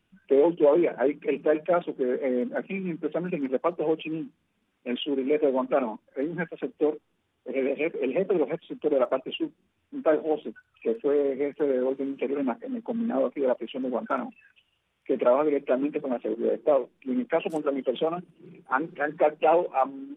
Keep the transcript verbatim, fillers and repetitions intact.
peor todavía, hay, está el caso que eh, aquí, especialmente en el reparto de Ho Chi Minh, en el sur y el este de Guantánamo, hay un jefe sector, el jefe, el jefe de los jefes sectores de la parte sur, un tal José, que fue jefe de orden interior en, la, en el combinado aquí de la prisión de Guantánamo, que trabaja directamente con la seguridad de Estado. Y en el caso contra mi persona, han, han captado a